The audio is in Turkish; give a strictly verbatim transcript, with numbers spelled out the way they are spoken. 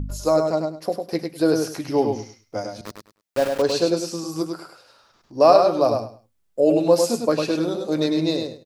zaten çok tek düze ve sıkıcı olur bence. Yani başarısızlıklarla olması başarının önemini